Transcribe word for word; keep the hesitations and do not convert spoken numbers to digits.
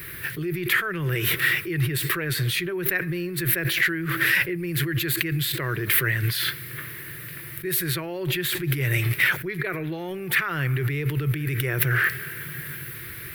live eternally in his presence. You know what that means, if that's true? It means we're just getting started, friends. This is all just beginning. We've got a long time to be able to be together.